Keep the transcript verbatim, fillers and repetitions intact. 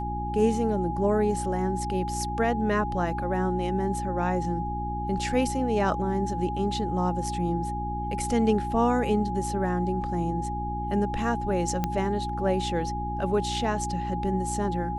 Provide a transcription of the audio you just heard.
gazing on the glorious landscape spread map-like around the immense horizon, and tracing the outlines of the ancient lava streams, extending far into the surrounding plains, and the pathways of vanished glaciers of which Shasta had been the center